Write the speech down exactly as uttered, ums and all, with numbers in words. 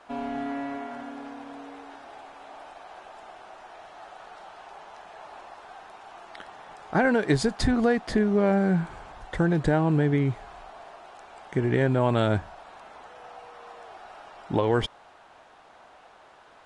I don't know. Is it too late to uh, turn it down? Maybe get it in on a lower